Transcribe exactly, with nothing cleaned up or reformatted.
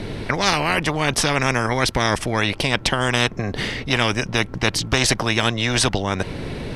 And wow, why'd you want seven hundred horsepower for? You can't turn it, and you know, the, the, that's basically unusable on the